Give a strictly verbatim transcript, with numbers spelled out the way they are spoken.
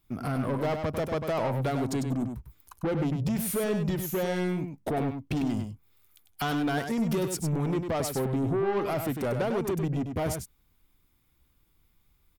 and oga patapata of Dangote Group wey be different different company, and na him get money pass for the whole Africa. Dangote be the past